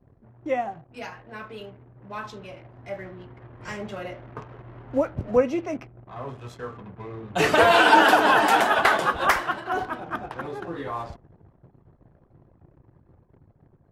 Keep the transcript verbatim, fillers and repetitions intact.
Yeah. Yeah, not being watching it every week. I enjoyed it. What What did you think? I was just here for the booze. It was pretty awesome.